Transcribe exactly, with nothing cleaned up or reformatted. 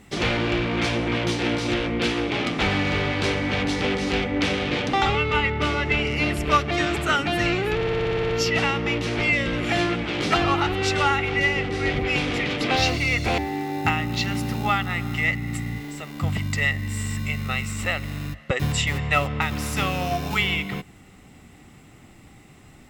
All my body is focused on these charming pills. Oh, I've tried everything to touch it. I just wanna get some confidence in myself, but you know I'm so weak.